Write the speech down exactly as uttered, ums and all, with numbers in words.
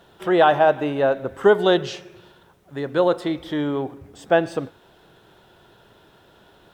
I had the uh, the privilege, the ability to spend some